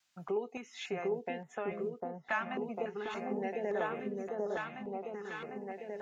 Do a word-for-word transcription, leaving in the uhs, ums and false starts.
Glutis ŝiajn pensojn, tamen vi deziras ne teruri.